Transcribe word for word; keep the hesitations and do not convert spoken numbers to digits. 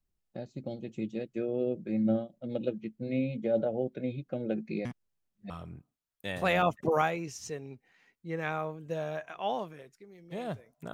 ऐसी कौन सी चीज है जो बिना मतलब जितनी ज्यादा हो उतनी ही कम लगती है? Um, and, Playoff Bryce and you know the all of it. It's gonna be amazing. Yeah,